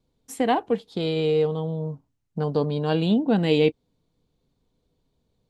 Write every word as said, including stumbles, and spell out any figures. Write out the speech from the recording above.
Será porque eu não, não domino a língua, né? E aí